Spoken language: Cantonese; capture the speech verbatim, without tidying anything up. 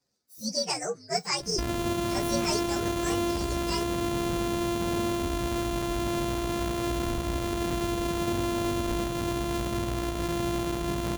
C J 大佬唔該快啲，頭先喺九龍灣嘅影廳。